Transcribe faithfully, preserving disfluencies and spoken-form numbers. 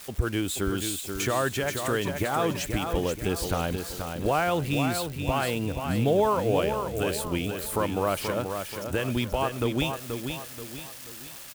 Producers, producers charge extra charge and extra gouge and people gouge at this time, this time while he's, while he's buying, buying more oil, more oil this week from, from Russia, Russia than we bought, the, week. Bought the week.